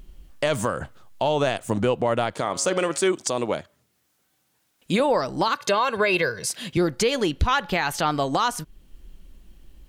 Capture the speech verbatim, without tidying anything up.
ever. All that from Built Bar dot com. Segment number two, it's on the way. You're Locked On Raiders, your daily podcast on the Las